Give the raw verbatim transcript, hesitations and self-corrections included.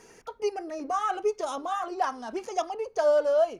ก็นี่มันในบ้านแล้วพี่เจออาม่าหรือยังอ่ะพี่ก็ยังไม่ได้เจอเลย